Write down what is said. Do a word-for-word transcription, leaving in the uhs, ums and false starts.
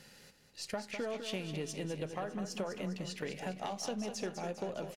Structural changes in the department store industry have also made survival of